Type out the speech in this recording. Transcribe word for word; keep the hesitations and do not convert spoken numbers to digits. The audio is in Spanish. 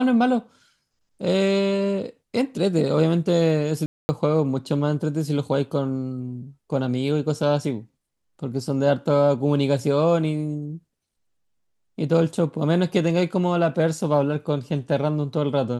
no es malo. Eh, entrete, obviamente ese tipo de juegos es mucho más entrete si lo jugáis con, con amigos y cosas así, porque son de harta comunicación y, y todo el show. A menos que tengáis como la perso para hablar con gente random todo el rato.